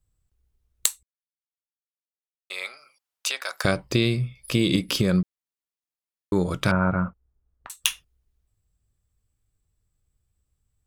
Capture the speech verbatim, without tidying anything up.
Tye ka kati ki i kin otara.